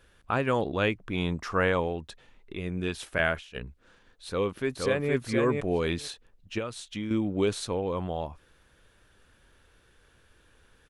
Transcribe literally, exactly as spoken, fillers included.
I don't like being trailed in this fashion. So if it's so any if it's of your boys, just you whistle them off.